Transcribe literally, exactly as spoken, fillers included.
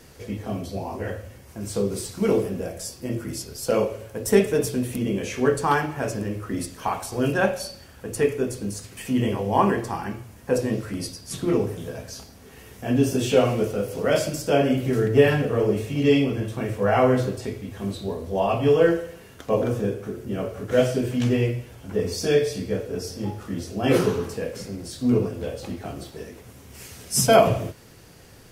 becomes longer, and so the scutal index increases. So a tick that's been feeding a short time has an increased coxal index. A tick that's been feeding a longer time has an increased scutal index. And this is shown with a fluorescence study. Here again, early feeding, within twenty-four hours, the tick becomes more globular. But with it, you know, progressive feeding, on day six, you get this increased length of the ticks, and the scutal index becomes big. So